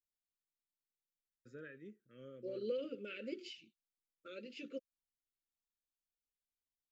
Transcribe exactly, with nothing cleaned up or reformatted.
زرع دي اه برضه. والله ما عادتش ما عادتش قصة.